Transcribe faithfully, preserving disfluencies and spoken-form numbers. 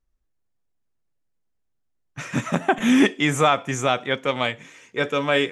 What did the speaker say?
Exato, exato. Eu também. Eu também